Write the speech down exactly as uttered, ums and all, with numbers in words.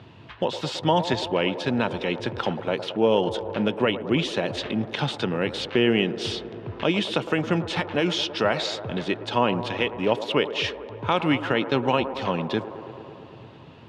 What's the smartest way to navigate a complex world and the great reset in customer experience? Are you suffering from techno stress, and is it time to hit the off switch? How do we create the right kind of